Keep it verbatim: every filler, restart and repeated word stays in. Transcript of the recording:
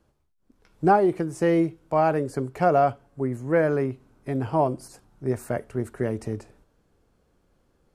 Now you can see by adding some colour, we've really enhanced the effect we've created.